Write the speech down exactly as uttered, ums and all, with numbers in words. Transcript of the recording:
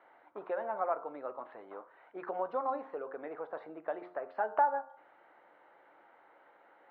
y que vengan a hablar conmigo al concello. Y como yo no hice lo que me dijo esta sindicalista exaltada,